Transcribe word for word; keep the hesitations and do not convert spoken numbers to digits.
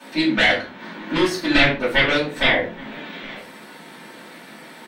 feedback, please fill out the following form.